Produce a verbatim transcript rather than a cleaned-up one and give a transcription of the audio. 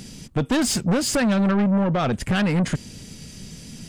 But this, this thing, I'm going to read more about. It's kind of interesting.